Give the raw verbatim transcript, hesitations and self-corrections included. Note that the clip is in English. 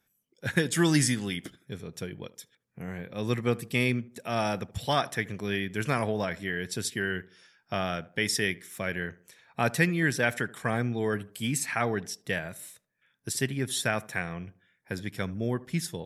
It's real easy to leap, if I'll tell you what. All right, a little bit about the game. Uh, the plot, technically, there's not a whole lot here. It's just your uh, basic fighter. Uh, ten years after crime lord Geese Howard's death, the city of Southtown has become more peaceful.